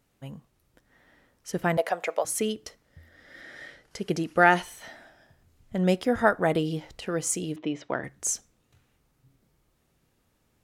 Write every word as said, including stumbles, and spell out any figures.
So find a comfortable seat, take a deep breath, and make your heart ready to receive these words.